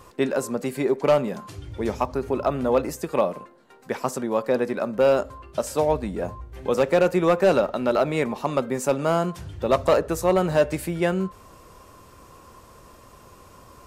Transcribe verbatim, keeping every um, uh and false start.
للأزمة في أوكرانيا ويحقق الأمن والاستقرار بحسب وكالة الأنباء السعودية. وذكرت الوكالة أن الأمير محمد بن سلمان تلقى اتصالا هاتفيا